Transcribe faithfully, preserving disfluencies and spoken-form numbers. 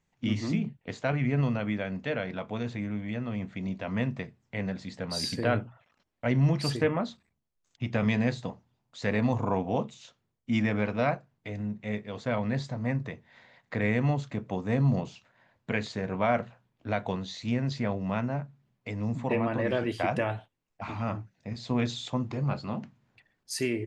Y Ujú. sí, está viviendo una vida entera y la puede seguir viviendo infinitamente en el sistema Sí, digital. Hay muchos sí. temas y también esto, ¿seremos robots? Y de verdad, en, eh, o sea, honestamente, ¿creemos que podemos preservar la conciencia humana en un De formato manera digital? digital. Ajá, Ujú. eso es, son temas, ¿no? Sí,